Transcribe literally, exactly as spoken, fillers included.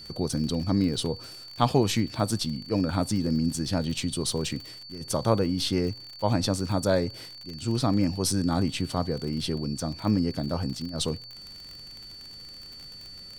的过程中，他们也说他后续他自己用了他自己的名字下去去做搜寻，也找到了一些包含像是他在脸书上面或是哪里去发表的一些文章，他们也感到很惊讶，说